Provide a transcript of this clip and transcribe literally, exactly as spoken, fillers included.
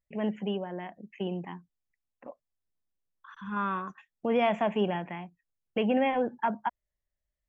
One free वाला scene था। तो हाँ, मुझे ऐसा फील आता है। लेकिन मैं अब अब